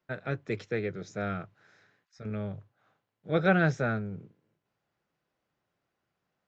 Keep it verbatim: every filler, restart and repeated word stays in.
あ会ってきたけどさ、その、若菜さん